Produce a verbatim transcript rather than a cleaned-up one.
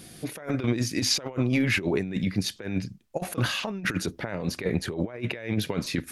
fandom is, is so unusual in that you can spend often hundreds of pounds getting to away games once you've